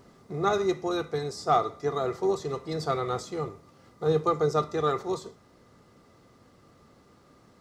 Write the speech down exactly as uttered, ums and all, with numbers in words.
Nadie puede pensar Tierra del Fuego si no piensa la nación. Nadie puede pensar Tierra del Fuego si...